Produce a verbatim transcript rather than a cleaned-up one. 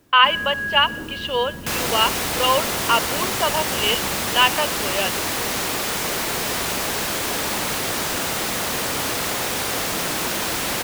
आइ बच्चा, किशोर, युवा, प्रौढ़ आ बूढ़ सभक लेल नाटक होयत।